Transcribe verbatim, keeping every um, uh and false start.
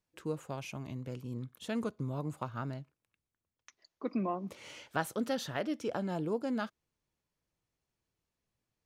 Kulturforschung in Berlin. Schönen guten Morgen, Frau Hamel. Guten Morgen. Was unterscheidet die analoge